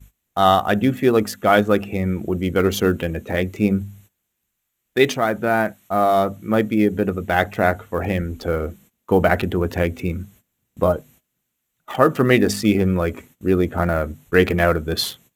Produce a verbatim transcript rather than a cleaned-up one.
Uh, I do feel like s guys like him would be better served in a tag team. They tried that, uh, might be a bit of a backtrack for him to go back into a tag team, but hard for me to see him, like, really kinda breaking out of this.